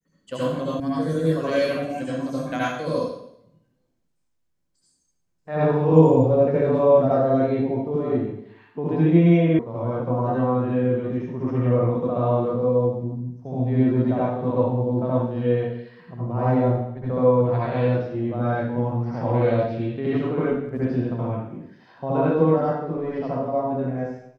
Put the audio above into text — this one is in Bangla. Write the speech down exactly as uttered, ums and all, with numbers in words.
যখন তোমাকে যদি বলে যখন তোমাকে ডাকতো হ্যাঁ বন্ধু তাদেরকে তো ডাকাডাকি করতোই প্রতিদিনই হয়তো মাঝে মাঝে যদি শুক্র শনিবার হতো তাহলে তো ফোন দিয়ে যদি ডাকতো তখন বলতাম যে ভাই আমি তো ঢাকায় আছি বা এখন শহরে আছি এইসব করে বেঁচে যেতাম আর কি। হলে তো ডাকতো এই সাতটা আমাদের ম্যাচ